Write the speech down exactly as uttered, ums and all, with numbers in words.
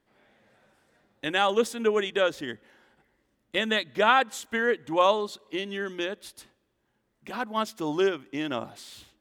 And now listen to what he does here. And that God's Spirit dwells in your midst. God wants to live in us.